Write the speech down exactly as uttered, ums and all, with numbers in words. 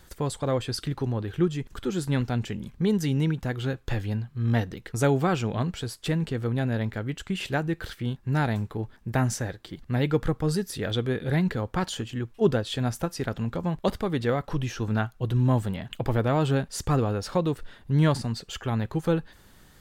składało się z kilku młodych ludzi, którzy z nią tańczyli. Między innymi także pewien medyk. Zauważył on przez cienkie wełniane rękawiczki ślady krwi na ręku danserki. Na jego propozycję, ażeby rękę opatrzyć lub udać się na stację ratunkową, odpowiedziała Kudiszówna odmownie. Opowiadała, że spadła ze schodów, niosąc szklany kufel